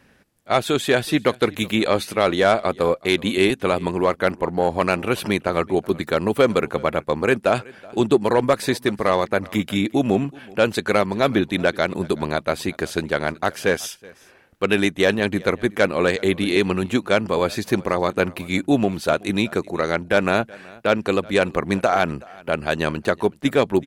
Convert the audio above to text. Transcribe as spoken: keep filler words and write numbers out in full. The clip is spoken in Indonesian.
Asosiasi Dokter Gigi Australia atau A D A telah mengeluarkan permohonan resmi tanggal dua puluh tiga November kepada pemerintah untuk merombak sistem perawatan gigi umum dan segera mengambil tindakan untuk mengatasi kesenjangan akses. Penelitian yang diterbitkan oleh A D A menunjukkan bahwa sistem perawatan gigi umum saat ini kekurangan dana dan kelebihan permintaan dan hanya mencakup tiga puluh